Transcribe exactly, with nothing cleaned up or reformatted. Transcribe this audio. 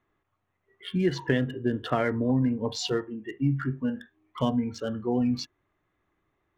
He spent the entire morning observing the infrequent comings and goings.